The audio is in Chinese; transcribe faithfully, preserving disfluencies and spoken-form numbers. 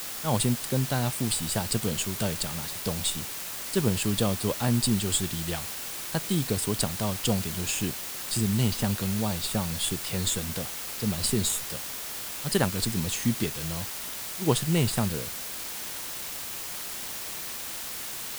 那我先跟大家复习一下这本书到底讲哪些东西。这本书叫做《安静就是力量》，它第一个所讲到的重点就是，其实内向跟外向是天生的，这蛮现实的。那这两个是怎么区别的呢？如果是内向的人，